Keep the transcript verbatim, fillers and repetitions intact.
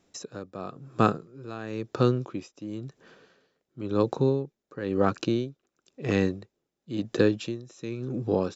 about Mak Lai Peng Christine, Milenko Prvacki and Inderjit Singh was